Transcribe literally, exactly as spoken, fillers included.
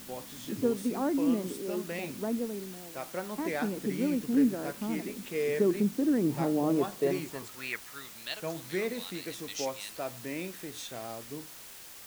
potes de doce em panos também, tá? Para não ter atrito, para evitar que ele quebre, tá com atrito. Então verifica se o pote está bem fechado.